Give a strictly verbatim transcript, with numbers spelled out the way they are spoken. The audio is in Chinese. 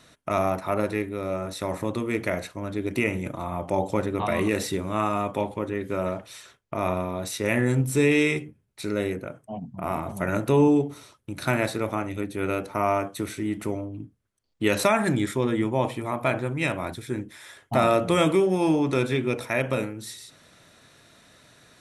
啊，他的这个小说都被改成了这个电影啊，包括这个《白夜啊，行》啊，包括这个啊《闲人贼》之类的嗯嗯啊，反嗯正都你看下去的话，你会觉得它就是一种，也算是你说的犹抱琵琶半遮面吧，就是呃东野嗯嗯圭吾的这个台本。